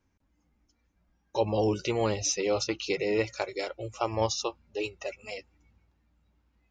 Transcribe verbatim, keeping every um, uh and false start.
Como último deseo se quiere descargar un famoso de internet.